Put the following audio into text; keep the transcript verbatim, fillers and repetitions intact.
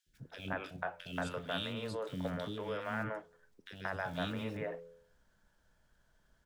a, a, a los amigos como tú, hermano, a la familia.